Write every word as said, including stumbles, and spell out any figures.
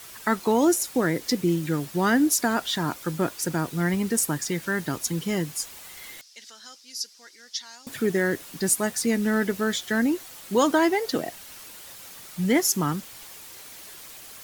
Our goal is for it to be your one-stop shop for books about learning and dyslexia for adults and kids. If it'll help you support your child through their dyslexia neurodiverse journey, we'll dive into it. This month,